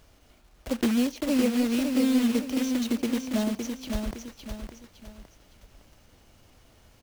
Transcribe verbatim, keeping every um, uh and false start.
Победитель Евровидения две тысячи девятнадцать.